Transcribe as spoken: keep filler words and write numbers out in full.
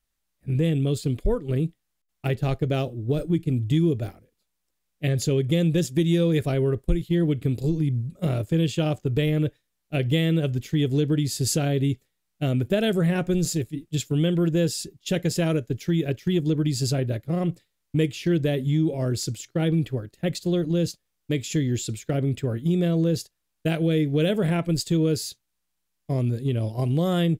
And then most importantly, I talk about what we can do about it. And so again, this video, if I were to put it here, would completely uh, finish off the ban again of the Tree of Liberty Society. Um, if that ever happens, if you just remember this, check us out at the tree at tree of liberty society dot com. Make sure that you are subscribing to our text alert list. Make sure you're subscribing to our email list. That way, whatever happens to us on the, you know, online,